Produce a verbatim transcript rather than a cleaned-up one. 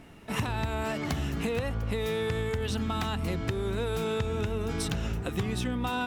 Here's my boots. These are my